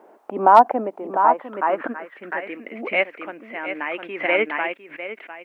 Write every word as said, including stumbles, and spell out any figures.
Die Marke mit den drei Streifen ist hinter dem U S-Konzern Nike weltweit